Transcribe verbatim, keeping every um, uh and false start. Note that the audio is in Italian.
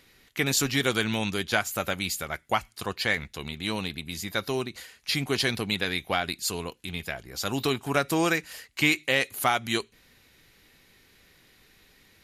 che nel suo giro del mondo è già stata vista da quattrocento milioni di visitatori, cinquecentomila dei quali solo in Italia. Saluto il curatore, che è Fabio